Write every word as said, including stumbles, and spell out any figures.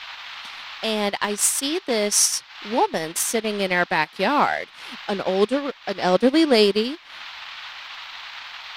And I see this woman sitting in our backyard, an older, an elderly lady.